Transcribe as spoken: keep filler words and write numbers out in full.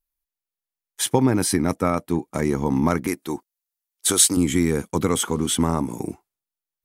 Vzpomene si na tátu a jeho Margitu, co s ní žije od rozchodu s mámou.